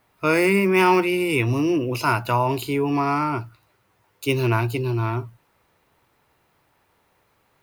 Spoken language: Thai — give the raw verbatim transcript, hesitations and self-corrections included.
เฮ้ยไม่เอาดิมึงอุตส่าห์จองคิวมากินเถอะนะกินเถอะนะ